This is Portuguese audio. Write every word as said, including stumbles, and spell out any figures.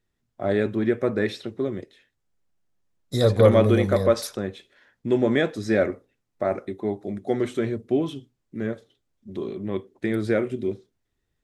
Aí a dor ia pra dez tranquilamente. E Só que era agora, uma no dor momento? incapacitante. No momento, zero. Para, eu- como como eu estou em repouso, né? do- no- tenho zero de dor.